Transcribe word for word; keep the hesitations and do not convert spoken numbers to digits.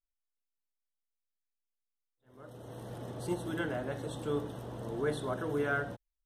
Since we don't have access to wastewater, we are